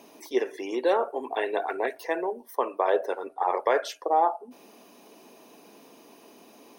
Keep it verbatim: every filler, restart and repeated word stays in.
hier weder um eine Anerkennung von weiteren Arbeitssprachen